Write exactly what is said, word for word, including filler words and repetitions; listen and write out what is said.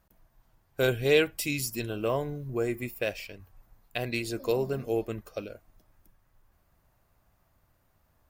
Her hair teased in a long, wavy fashion, and is a golden auburn color.